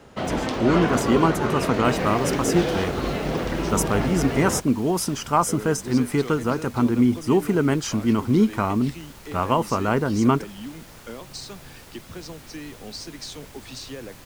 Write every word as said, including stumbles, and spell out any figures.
ohne dass jemals etwas Vergleichbares passiert wäre. Dass bei diesem ersten großen Straßenfest in dem Viertel seit der Pandemie so viele Menschen wie noch nie kamen, darauf war leider niemand.